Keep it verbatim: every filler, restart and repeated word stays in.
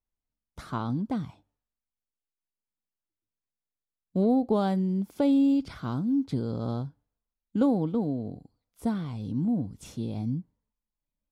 唐代。无关非常者，碌碌在目前。